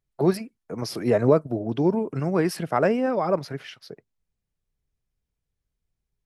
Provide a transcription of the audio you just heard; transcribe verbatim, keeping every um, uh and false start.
جوزي مص... يعني واجبه ودوره ان هو يصرف عليا وعلى مصاريفي الشخصيه.